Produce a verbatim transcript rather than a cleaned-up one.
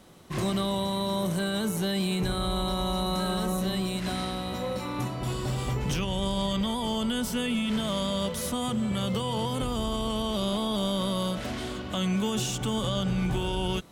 گناه زینب جانان زینب سر ندارد انگشت و انگشت